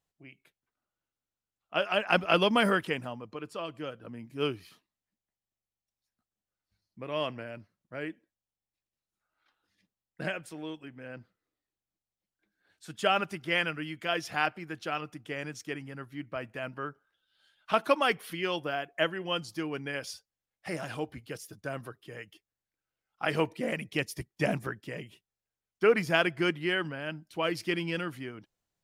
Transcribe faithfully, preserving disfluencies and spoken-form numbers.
week. I I I love my hurricane helmet, but it's all good. I mean, ugh. But on, man, right? Absolutely, man. So Jonathan Gannon, are you guys happy that Jonathan Gannon's getting interviewed by Denver? How come I feel that everyone's doing this? Hey, I hope he gets the Denver gig. I hope Gannon gets the Denver gig. Dude, he's had a good year, man. That's why he's getting interviewed.